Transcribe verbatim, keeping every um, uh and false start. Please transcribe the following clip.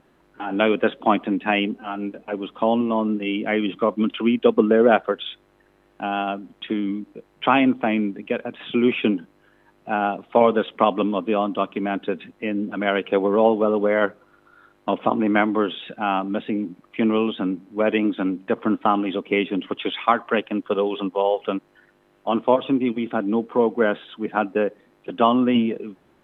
uh, now at this point in time, and I was calling on the Irish government to redouble their efforts uh, to try and find, get a solution uh, for this problem of the undocumented in America. We're all well aware of family members uh, missing funerals and weddings and different families' occasions, which is heartbreaking for those involved. And unfortunately, we've had no progress. We've had the, the Donnelly